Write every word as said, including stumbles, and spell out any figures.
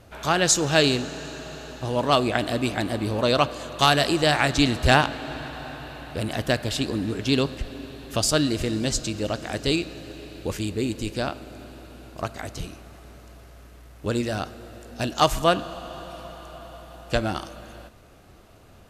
قال سهيل وهو الراوي عن أبيه عن أبي هريرة قال إذا عجلت يعني أتاك شيء يعجلك فصل في المسجد ركعتين وفي بيتك ركعتين. ولذا الأفضل كما